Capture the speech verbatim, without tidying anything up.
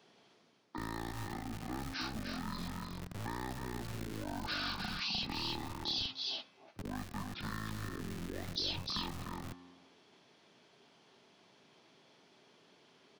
Once again.